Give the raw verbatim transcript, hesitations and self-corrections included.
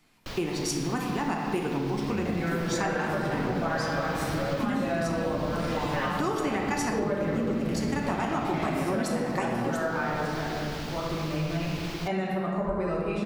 El asesino vacilaba, pero don Bosco le dio salva. Todos de la casa, comprendiendo de qué se trataba, lo acompañaron hasta la calle.